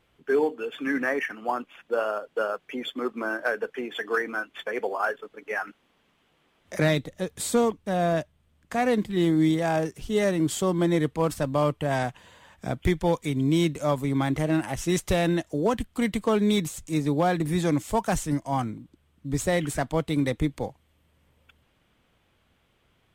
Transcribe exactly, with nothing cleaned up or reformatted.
build this new nation once the, the peace movement, uh, the peace agreement stabilizes again. Right. Uh, so uh, currently we are hearing so many reports about uh, uh, people in need of humanitarian assistance. What critical needs is World Vision focusing on besides supporting the people?